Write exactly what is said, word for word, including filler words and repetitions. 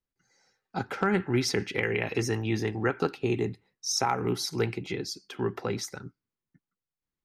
A current research area is in using replicated Sarrus linkages to replace them.